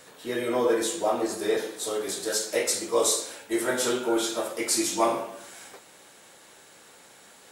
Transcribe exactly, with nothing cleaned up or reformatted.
Here you know there is one is there, so it is just x because differential coefficient of x is one.